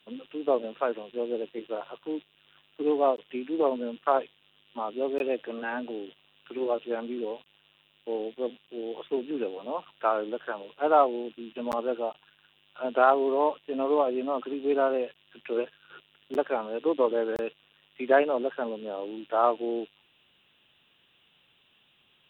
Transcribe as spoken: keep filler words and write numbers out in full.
two thousand five တော့ပြောခဲ့တဲ့ကိစ္စအခုသူတို့ကဒီtwo thousand fiveမှာပြောခဲ့တဲ့ကဏ္ဍကိုသူတို့ကပြန်ပြီးတော့ဟိုဟိုအဆိုပြုတယ်ပေါ့နော်ဒါလက်ခံလို့အဲ့ဒါကိုဒီကျွန်တော်ဘက်ကအဲဒါကိုတော့ကျွန်တော်တို့အရင်တော့ခရီးပေးထားတဲ့အတွက်လက်ခံတယ်တိုးတော်လည်းပဲဒီတိုင်းတော့လက်ခံလို့မရဘူးဒါကို